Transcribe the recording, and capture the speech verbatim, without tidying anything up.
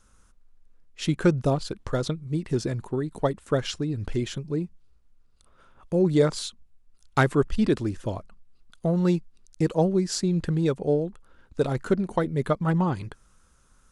She could thus at present meet his enquiry quite freshly and patiently. "Oh, yes, I've repeatedly thought. Only, it always seemed to me of old that I couldn't quite make up my mind."